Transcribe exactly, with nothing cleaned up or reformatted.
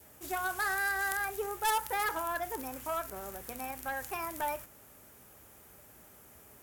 Your mind, you broke their heart as a many port road, but you never can break